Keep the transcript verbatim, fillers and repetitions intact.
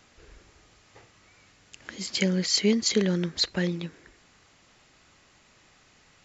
сделай свет зеленым в спальне